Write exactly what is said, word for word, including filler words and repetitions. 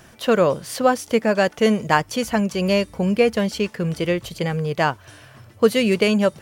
초로 스와스티카 같은 나치 상징의 공개 전시 금지를 추진합니다. 호주 유대인협회